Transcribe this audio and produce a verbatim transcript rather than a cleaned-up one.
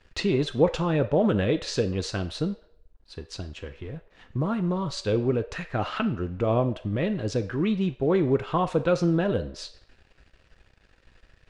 "'Tis what I abominate, Señor Samson," said Sancho here. "My master will attack a hundred armed men as a greedy boy would half a dozen melons."